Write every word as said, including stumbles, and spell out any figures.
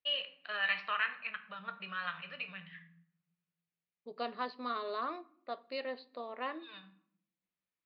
Ini, eee, restoran enak banget di Malang, itu di mana? Bukan khas Malang, tapi restoran. Hmm.